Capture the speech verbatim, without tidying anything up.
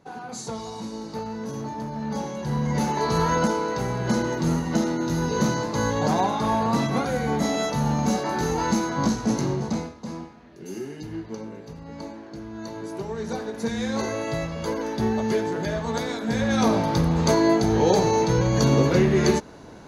Stories I can tell, I've been through heaven and hell. Oh, the lady is